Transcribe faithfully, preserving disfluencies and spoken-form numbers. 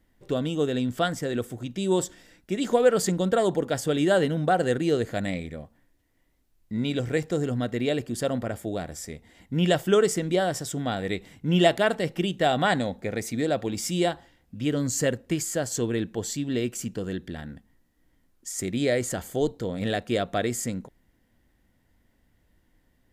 tu amigo de la infancia de los fugitivos, que dijo haberlos encontrado por casualidad en un bar de Río de Janeiro. Ni los restos de los materiales que usaron para fugarse, ni las flores enviadas a su madre, ni la carta escrita a mano que recibió la policía dieron certeza sobre el posible éxito del plan. ¿Sería esa foto en la que aparecen